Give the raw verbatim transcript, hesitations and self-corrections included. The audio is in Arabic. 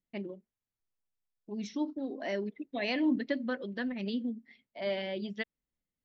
حلوة. ويشوفوا آه، ويشوفوا عيالهم بتكبر قدام عينيهم. آه،